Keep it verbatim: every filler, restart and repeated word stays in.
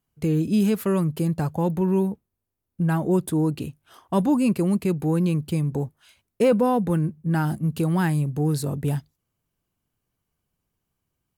dere ihe fọrọ nke nta ka ọ bụrụ na otu oge ọ bụghị nke nwoke bụ onye nke mbụ ebe ọ bụ na nke nwaanyị bụ ụzọ bịa.